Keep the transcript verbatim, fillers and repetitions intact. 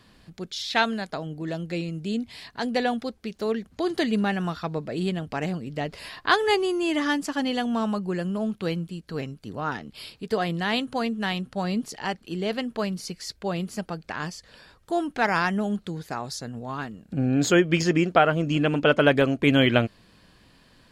Siyam na taong gulang, gayon din ang dalawampu't pito punto lima ng mga kababaihan ng parehong edad ang naninirahan sa kanilang mga magulang noong twenty twenty-one. Ito ay nine point nine points at eleven point six points na pagtaas kumpara noong two thousand one. Mm, so ibig sabihin parang hindi naman pala talagang Pinoy lang